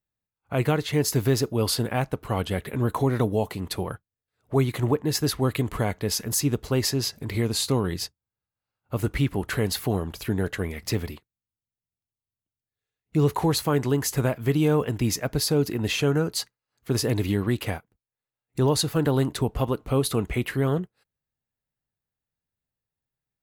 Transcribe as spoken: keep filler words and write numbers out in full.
I got a chance to visit Wilson at the project and recorded a walking tour, where you can witness this work in practice and see the places and hear the stories of the people transformed through nurturing activity. You'll of course find links to that video and these episodes in the show notes for this end-of-year recap. You'll also find a link to a public post on Patreon